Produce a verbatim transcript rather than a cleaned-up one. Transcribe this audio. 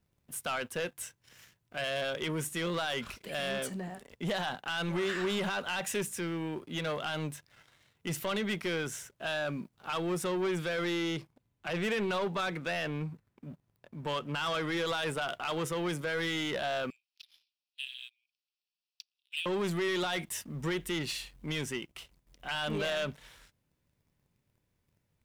started, uh, it was still like the uh, internet. Yeah, and wow. we we had access to, you know, and it's funny because um, I was always very. I didn't know back then, but now I realize that I was always very. Um, always really liked British music, and. Yeah. Um,